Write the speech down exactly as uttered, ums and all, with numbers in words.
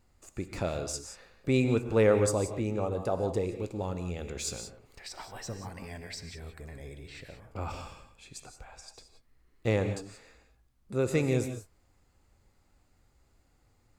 because being with Blair was like being on a double date with Lonnie Anderson. There's always a Lonnie Anderson joke in an eighties show. Oh, she's the best. And the thing is,